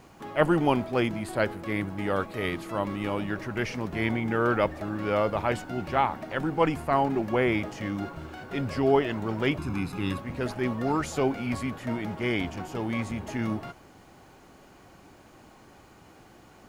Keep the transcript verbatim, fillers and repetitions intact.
Everyone played these type of games in the arcades, from you know your traditional gaming nerd up through the, the high school jock. Everybody found a way to enjoy and relate to these games because they were so easy to engage and so easy to